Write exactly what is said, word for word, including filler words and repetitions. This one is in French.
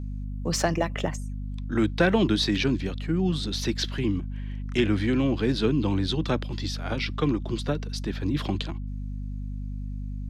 au sein de la classe. Le talent de ces jeunes virtuoses s'exprime et le violon résonne dans les autres apprentissages, comme le constate Stéphanie Franquin.